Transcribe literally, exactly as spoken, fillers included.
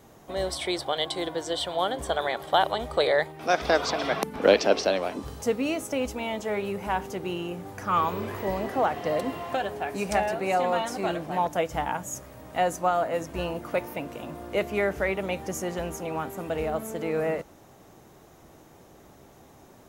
Moves trees one and two to position one and center ramp flat when clear. Left tab standing by. Right tab standing by. To be a stage manager, you have to be calm, cool, and collected. Photo text. You have to be able to multitask, as well as being quick thinking. If you're afraid to make decisions and you want somebody else to do it,